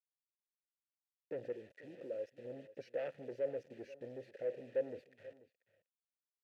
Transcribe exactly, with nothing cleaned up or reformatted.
Unter den Flugleistungen bestärken besonders die Geschwindigkeit und Wendigkeit.